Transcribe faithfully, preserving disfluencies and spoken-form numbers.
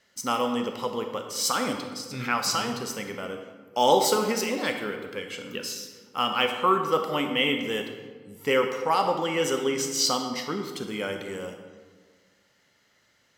It's not only the public, but scientists, mm-hmm. how scientists think about it. Also his inaccurate depiction. Yes. Um, I've heard the point made that there probably is at least some truth to the idea